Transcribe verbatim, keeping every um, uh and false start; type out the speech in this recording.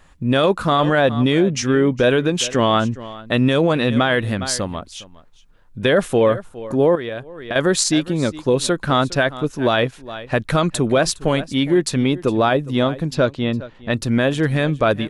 No comrade knew Drew better than Strawn, and no one admired him so much. Therefore, Gloria, ever seeking a closer contact with life, had come to West Point eager to meet the lithe young Kentuckian and to measure him by the